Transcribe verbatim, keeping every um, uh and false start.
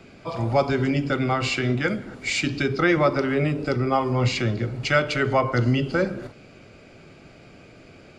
va deveni terminal Schengen și T trei va deveni terminal non-Schengen, ceea ce va permite